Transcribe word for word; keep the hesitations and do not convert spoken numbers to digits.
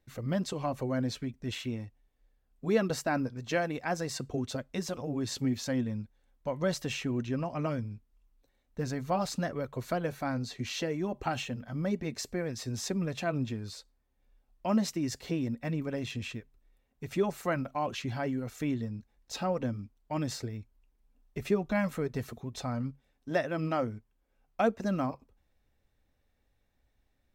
For Mental Health Awareness Week this year, we understand that the journey as a supporter isn't always smooth sailing, but rest assured you're not alone. There's a vast network of fellow fans who share your passion and may be experiencing similar challenges. Honesty is key in any relationship. If your friend asks you how you are feeling, tell them honestly. If you're going through a difficult time, let them know. Opening up